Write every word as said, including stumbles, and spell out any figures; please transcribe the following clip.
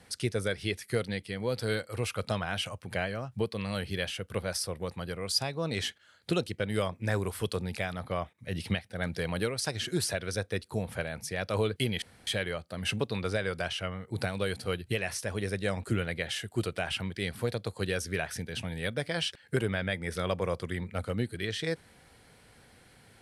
Ez kétezer-hét környékén volt, Roska Tamás apukája, Botona nagyon híres professzor volt Magyarországon, és tulajdonképpen ő a neurofotonikának a egyik megteremtője Magyarország, és ő szervezett egy konferenciát, ahol én is előadtam. És a Botond az előadásom után odajött, hogy jelezte, hogy ez egy olyan különleges kutatás, amit én folytatok, hogy ez világszinten is nagyon érdekes. Örömmel megnézze a laboratóriumnak a működését.